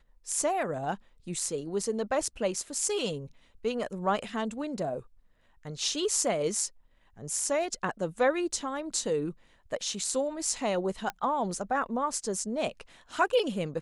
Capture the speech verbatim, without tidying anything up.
Sarah, you see, was in the best place for seeing, being at the right-hand window. And she says, and said at the very time too, that she saw Miss Hale with her arms about Master's neck, hugging him